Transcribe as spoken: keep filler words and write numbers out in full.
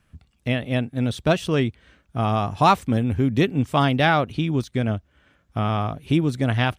and and, and especially uh, Hoffman, who didn't find out he was gonna uh, he was gonna have